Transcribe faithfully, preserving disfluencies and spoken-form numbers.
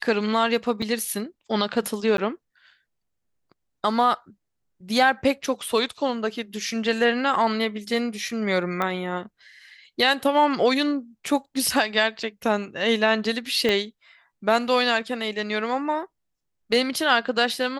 çıkarımlar yapabilirsin. Ona katılıyorum. Ama diğer pek çok soyut konudaki düşüncelerini anlayabileceğini düşünmüyorum ben ya. Yani tamam, oyun çok güzel, gerçekten eğlenceli bir şey. Ben de oynarken eğleniyorum ama benim için arkadaşlarımın